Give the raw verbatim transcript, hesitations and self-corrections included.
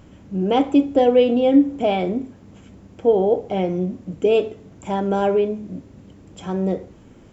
Mediterranean Penne Pho and Date Tamarind Chutney